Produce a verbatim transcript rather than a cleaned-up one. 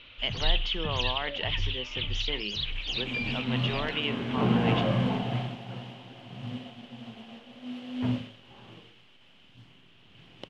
It led to a large exodus of the city, with a majority of the population.